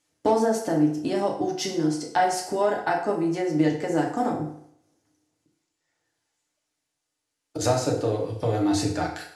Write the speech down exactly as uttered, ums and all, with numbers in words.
pozastaviť jeho účinnosť aj skôr, ako vyjde v zbierke zákonov? Zase to poviem asi tak.